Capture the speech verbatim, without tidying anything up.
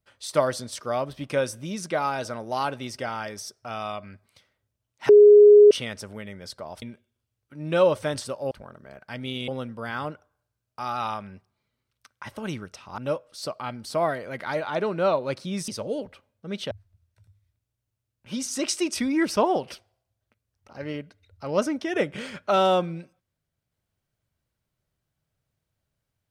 Stars and Scrubs, because these guys and a lot of these guys um, have a chance of winning this golf. I mean, no offense to the old tournament. I mean, Nolan Brown, um, I thought he retired. No, so I'm sorry. Like, I, I don't know. Like, he's he's old. Let me check. He's sixty-two years old. I mean, I wasn't kidding. Um,